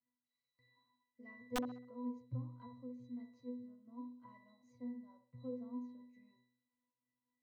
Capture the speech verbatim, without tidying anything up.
L'Ardèche correspond approximativement à l'ancienne province du